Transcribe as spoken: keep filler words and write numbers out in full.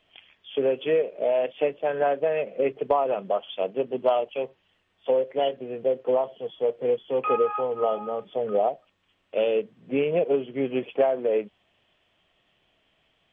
süreci e, seksenlerden itibaren başladı. Bu daha çok Sovyetler Birliği'nde Glasnost ve Perestroika reformlarından sonra e, dini özgürlüklerle